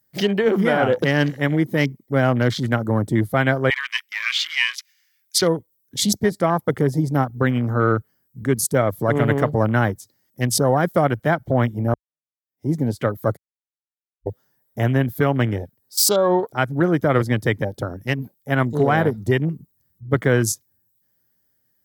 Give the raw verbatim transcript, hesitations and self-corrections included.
can do about yeah. it. And and we think, well, no, she's not going to. Find out later that, yeah, she is. So she's pissed off because he's not bringing her good stuff, like mm-hmm. on a couple of nights. And so I thought at that point, you know, he's going to start fucking and then filming it. So I really thought it was going to take that turn. And and I'm glad yeah. it didn't, because